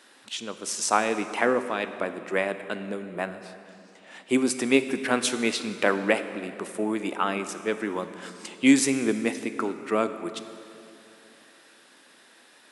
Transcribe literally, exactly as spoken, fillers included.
of a society terrified by the dread unknown menace. He was to make the transformation directly before the eyes of everyone, using the mythical drug which